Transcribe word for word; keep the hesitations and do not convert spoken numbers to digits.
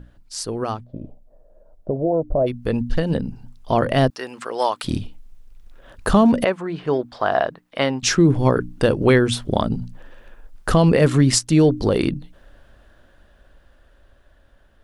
Soraki. The warpipe and pennon are at Inverlochie. Come every hill-plaid and true heart that wears one. Come every steel blade